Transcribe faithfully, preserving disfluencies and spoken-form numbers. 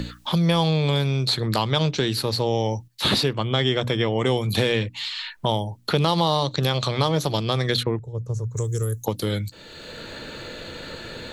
한 명은 지금 남양주에 있어서 사실 만나기가 되게 어려운데, 어, 그나마 그냥 강남에서 만나는 게 좋을 것 같아서 그러기로 했거든.